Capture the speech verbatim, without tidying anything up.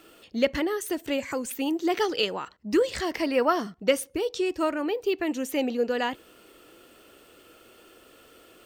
لپنا سفره حوسین لگل ایوا دوی خاک لیوا دست پیکی تورنمنتی پنج و سه میلیون دلار